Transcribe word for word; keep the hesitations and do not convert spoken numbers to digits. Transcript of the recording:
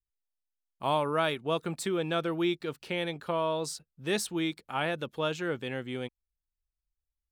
All right, welcome to another week of Cannon Calls. This week, I had the pleasure of interviewing